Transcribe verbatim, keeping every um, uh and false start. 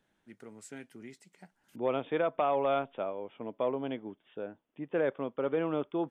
di promozione turistica. Buonasera Paola, ciao, sono Paolo Meneguzza. Ti telefono per avere un autore